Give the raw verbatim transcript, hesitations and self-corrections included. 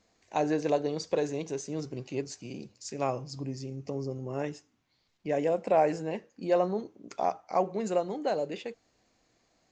Às vezes ela ganha uns presentes, assim, uns brinquedos que, sei lá, os gurizinhos não estão usando mais. E aí ela traz, né? E ela não... A, alguns ela não dá, ela deixa